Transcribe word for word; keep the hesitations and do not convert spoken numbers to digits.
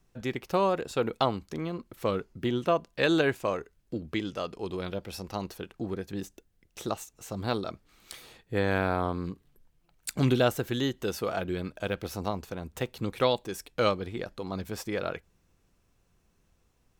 Direktör så är du antingen för bildad eller för obildad och då en representant för ett orättvist klassamhälle. Eh, om du läser för lite så är du en representant för en teknokratisk överhet och manifesterar